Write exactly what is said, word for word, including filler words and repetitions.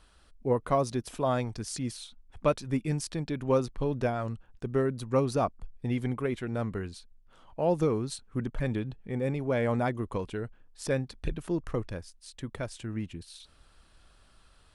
or caused its flying to cease, but the instant it was pulled down, the birds rose up in even greater numbers. All those who depended in any way on agriculture sent pitiful protests to Castor Regis.